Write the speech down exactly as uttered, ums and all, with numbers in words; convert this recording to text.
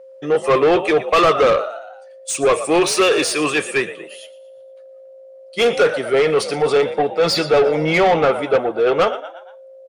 não falou que é o paladar, sua força e seus efeitos. Quinta que vem, nós temos a importância da união na vida moderna,